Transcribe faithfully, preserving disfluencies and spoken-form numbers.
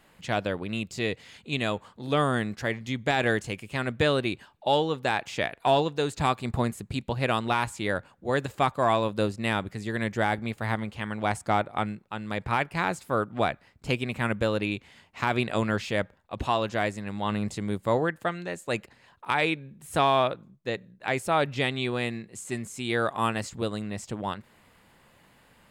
each other. We need to, you know, learn, try to do better, take accountability, all of that shit. All of those talking points that people hit on last year, where the fuck are all of those now? Because you're going to drag me for having Cameron Westcott on, on my podcast for what? Taking accountability, having ownership, apologizing and wanting to move forward from this. Like, I saw that I saw a genuine, sincere, honest willingness to want